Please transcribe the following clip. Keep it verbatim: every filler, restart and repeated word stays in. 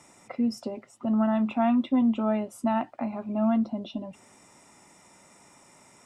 acoustics, then when I'm trying to enjoy a snack I have no intention of